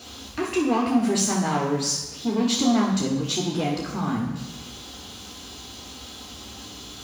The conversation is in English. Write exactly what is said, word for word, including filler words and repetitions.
After walking for some hours, he reached a mountain which he began to climb.